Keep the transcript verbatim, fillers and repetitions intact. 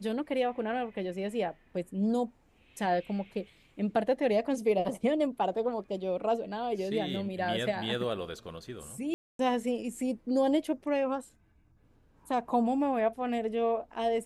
yo no quería vacunarme porque yo sí decía, pues no, o sea, como que en parte teoría de conspiración, en parte como que yo razonaba y yo decía, no, Sí, mira, o mie- sea, miedo a lo desconocido, ¿no? sí, o sea, si, si no han hecho pruebas, o sea, ¿cómo me voy a poner yo a decir